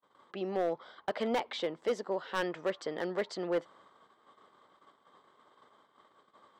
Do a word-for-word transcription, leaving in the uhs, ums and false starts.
be more a connection, physical, handwritten, and written with